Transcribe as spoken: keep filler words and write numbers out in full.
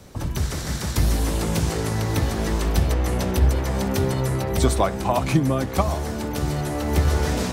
Just like parking my car.